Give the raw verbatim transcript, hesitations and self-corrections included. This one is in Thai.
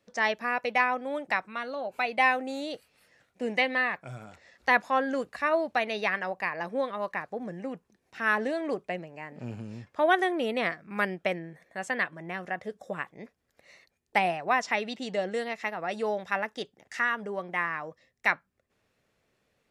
ใจพาไปดาวนู่นกลับมาโลกไปดาวนี้ตื่นเต้นมากแต่พอหลุดเข้าไปในยานอวกาศแล้วห้วงอวกาศปุ๊บเหมือนหลุดพาเรื่องหลุดไปเหมือนกันเพราะว่าเรื่องนี้เนี่ยมันเป็นลักษณะเหมือนแนวระทึกขวัญแต่ว่าใช้วิธีเดินเรื่องคล้ายๆกับว่าโยงภารกิจข้ามดวงดาวกับ